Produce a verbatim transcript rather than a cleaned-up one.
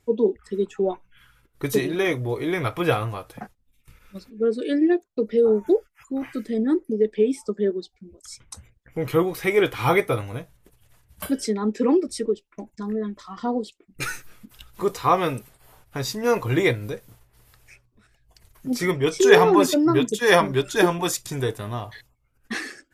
저도 되게 좋아. 그치, 일렉 뭐 일렉 나쁘지 않은 것 같아. 맞아. 그래서 일렉도 배우고 그것도 되면 이제 베이스도 배우고 싶은 거지. 그럼 결국 세 개를 다 하겠다는 거네? 그치, 난 드럼도 치고 싶어. 난 그냥 다 하고 싶어. 그거 다 하면 한 십 년 걸리겠는데? 지금 몇 주에 한 번씩 몇 주에 한 몇 주에 한 번 시킨다 했잖아.